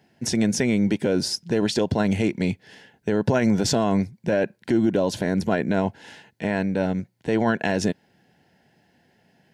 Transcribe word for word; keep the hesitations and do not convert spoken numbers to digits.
dancing and singing because they were still playing Hate Me. They were playing the song that Goo Goo Dolls fans might know, and um, they weren't as in